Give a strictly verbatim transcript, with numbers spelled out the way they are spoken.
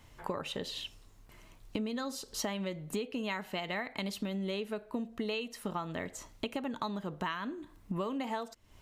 courses. Inmiddels zijn we dik een jaar verder en is mijn leven compleet veranderd. Ik heb een andere baan, woon de helft